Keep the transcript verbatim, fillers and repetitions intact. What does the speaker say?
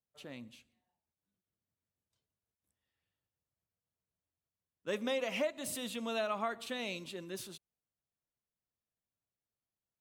change. They've made a head decision without a heart change, and this is